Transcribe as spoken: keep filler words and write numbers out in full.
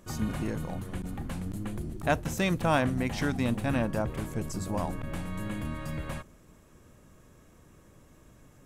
in the vehicle. At the same time, make sure the antenna adapter fits as well.